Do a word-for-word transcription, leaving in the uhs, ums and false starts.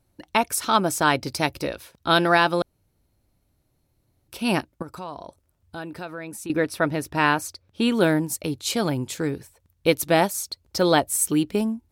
Ex-homicide detective, unraveling... Can't recall. Uncovering secrets from his past, he learns a chilling truth. It's best to let sleeping